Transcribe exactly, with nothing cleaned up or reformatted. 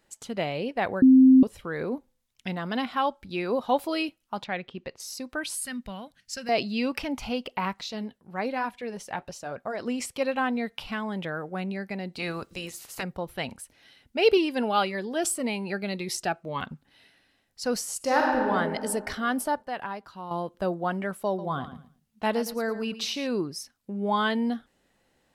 today that we're going to go through, and I'm going to help you. Hopefully, I'll try to keep it super simple so that you can take action right after this episode, or at least get it on your calendar when you're going to do these simple things. Maybe even while you're listening, you're going to do step one. So step one is a concept that I call the wonderful one. That is where we choose one